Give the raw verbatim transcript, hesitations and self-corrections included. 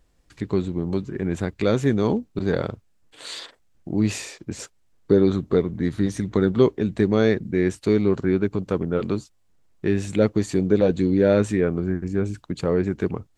que consumimos en esa clase, ¿no? O sea, uy, es pero súper difícil. Por ejemplo, el tema de, de esto de los ríos, de contaminarlos, es la cuestión de la lluvia ácida. No sé si has escuchado ese tema.